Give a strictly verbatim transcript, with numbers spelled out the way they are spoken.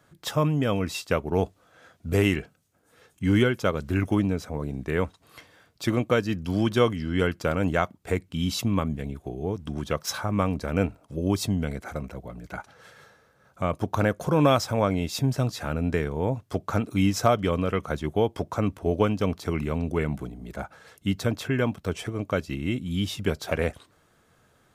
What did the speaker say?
천 명을 시작으로 매일 유혈자가 늘고 있는 상황인데요. 지금까지 누적 유혈자는 약 백이십만 명이고 누적 사망자는 오십 명에 달한다고 합니다. 아, 북한의 코로나 상황이 심상치 않은데요. 북한 의사 면허를 가지고 북한 보건정책을 연구한 분입니다. 이천칠 년부터 최근까지 이십여 차례